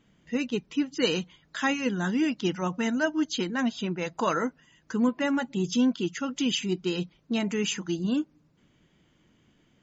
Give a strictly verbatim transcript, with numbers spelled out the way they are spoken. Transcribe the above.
Pyoge 팁제 카유 라유기 록벤 러부치 낭신베 걸 그무페마 디진기 촉지 슈데 냔드 슈기인